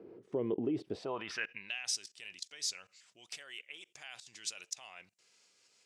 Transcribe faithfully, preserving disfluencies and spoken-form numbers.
from leased facilities at NASA's Kennedy Space Center will carry eight passengers at a time.